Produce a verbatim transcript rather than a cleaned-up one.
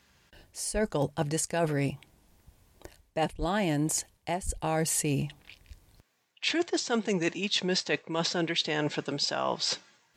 Circle of Discovery. Beth Lyons, S R C. Truth is something that each mystic must understand for themselves.